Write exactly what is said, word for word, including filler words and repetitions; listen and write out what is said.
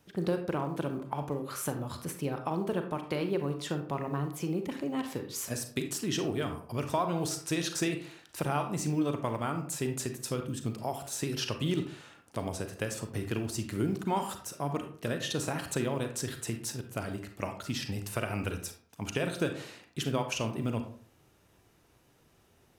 irgendjemand anderem abluchsen? Macht das die anderen Parteien, die jetzt schon im Parlament sind, nicht ein bisschen nervös? Ein bisschen schon, ja. Aber klar, man muss zuerst sehen, die Verhältnisse im Ulmer Parlament sind seit zweitausendacht sehr stabil. Damals hat die S V P grosse Gewinne gemacht, aber in den letzten sechzehn Jahren hat sich die Sitzverteilung praktisch nicht verändert. Am stärksten ist mit Abstand immer noch